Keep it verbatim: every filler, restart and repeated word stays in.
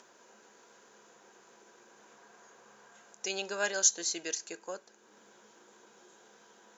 ты не говорил что сибирский кот